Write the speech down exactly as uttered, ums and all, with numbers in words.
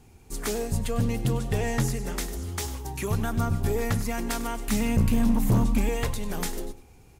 Space journey to dance now. Kiona mapenzi ana makeke mbu forget now.